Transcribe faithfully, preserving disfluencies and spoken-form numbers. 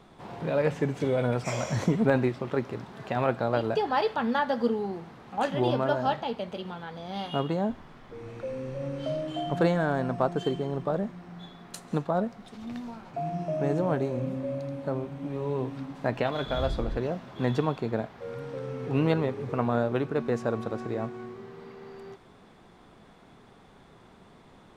அழகாக சிரிச்சிருவேன் சொன்னேன். இதுதான் சொல்கிற கேள்வி. கேமரா காலம் இல்லை மாதிரி பண்ணாத குரு. ஆல்ரெடி எவ்வளோ ஹர்ட் ஆகிட்டேன் தெரியுமா நான். அப்படியா? அப்புறம் நான் என்னை பார்த்து சிரிக்கங்கன்னு பாரு. இன்னும் பாரு நிஜமாடி. ஐயோ நான் கேமரா காலாக சொல்ல சரியா? நிஜமாக கேட்குறேன். உண்மையாலுமே இப்போ நம்ம வெளிப்படையாக பேச ஆரம்பிச்சிடலாம் சரியா?